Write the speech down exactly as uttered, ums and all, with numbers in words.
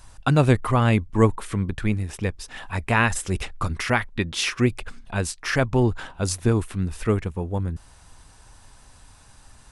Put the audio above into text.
Another cry broke from between his lips, a ghastly, contracted shriek, as treble as though from the throat of a woman.